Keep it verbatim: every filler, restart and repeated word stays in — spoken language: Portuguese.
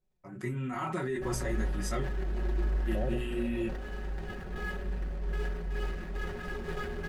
Não tem nada a ver com a saída aqui, sabe? Sério? E